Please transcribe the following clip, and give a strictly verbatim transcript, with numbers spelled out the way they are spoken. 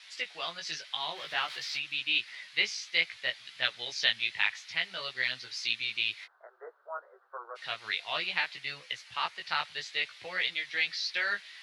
Stick Wellness is all about the C B D. This stick that that we'll send you packs ten milligrams of C B D, and this one is for recovery. All you have to do is pop the top of the stick, pour it in your drink, stir,